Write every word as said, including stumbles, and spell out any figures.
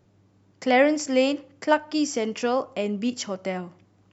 Clarence Lane Clarke Quay Central and Beach Hotel